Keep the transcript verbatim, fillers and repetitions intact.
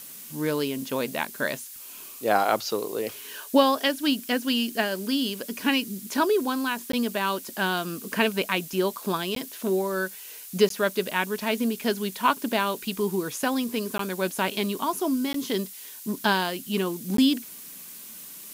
really enjoyed that, Chris. Yeah, absolutely. Well, as we as we uh, leave, kind of tell me one last thing about um, kind of the ideal client for disruptive advertising, because we've talked about people who are selling things on their website, and you also mentioned, uh, you know, lead